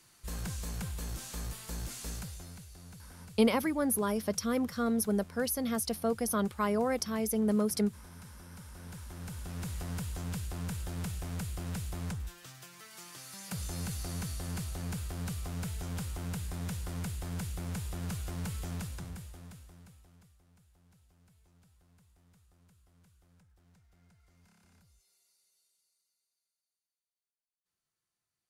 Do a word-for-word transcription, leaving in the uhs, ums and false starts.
In everyone's life, a time comes when the person has to focus on prioritizing the most important.